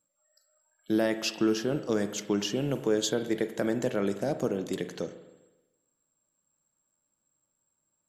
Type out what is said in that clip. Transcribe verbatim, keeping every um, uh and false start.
La exclusión o expulsión no puede ser directamente realizada por el director.